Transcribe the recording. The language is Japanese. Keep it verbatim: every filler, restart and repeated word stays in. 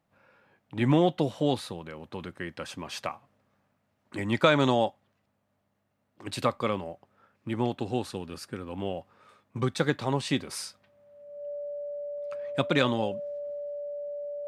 リモート放送でお届けいたしました。にかいめの自宅からのリモート放送ですけれども、ぶっちゃけ楽しいです。やっぱりあの